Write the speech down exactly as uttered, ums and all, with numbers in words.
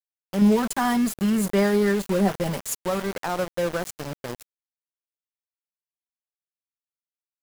In war times, these barriers would have been exploded out of their resting place.